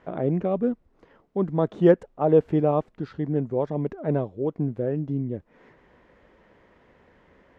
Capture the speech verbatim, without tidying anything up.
Eingabe und markiert alle fehlerhaft geschriebenen Wörter mit einer roten Wellenlinie.